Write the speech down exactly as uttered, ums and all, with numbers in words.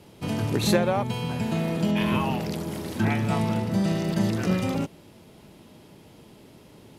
We're set up. Ow.